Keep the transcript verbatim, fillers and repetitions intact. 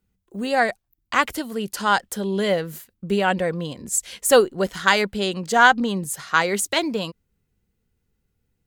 we are actively taught to live beyond our means. So with higher paying job means higher spending.